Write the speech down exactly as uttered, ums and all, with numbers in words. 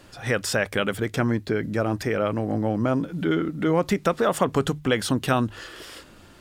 helt säkrade, för det kan vi inte garantera någon gång. Men du, du har tittat i alla fall på ett upplägg som kan